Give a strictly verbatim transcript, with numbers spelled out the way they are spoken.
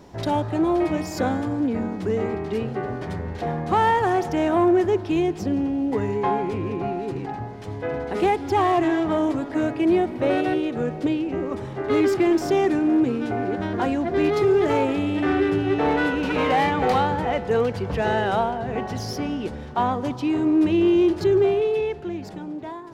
Talking over some new big deal while I stay home with the kids and wait. I get tired of overcooking your favorite meal. Please consider me, or you'll be too late. And why don't you try hard to see all that you mean to me?